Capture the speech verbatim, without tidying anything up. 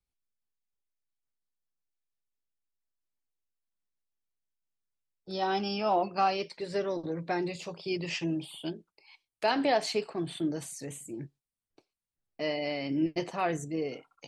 Yani yok, gayet güzel olur. Bence çok iyi düşünmüşsün. Ben biraz şey konusunda stresliyim. Ee, ne tarz bir